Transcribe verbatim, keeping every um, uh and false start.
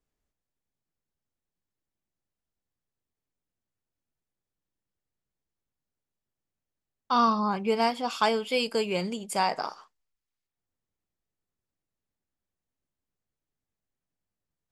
啊，原来是还有这一个原理在的。